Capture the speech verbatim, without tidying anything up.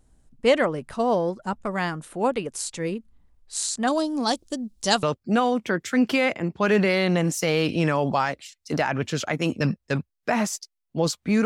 Bitterly cold up around fortieth street, snowing like the devil. Note or trinket and put it in and say, you know, bye to Dad, which was, I think, the, the best, most beautiful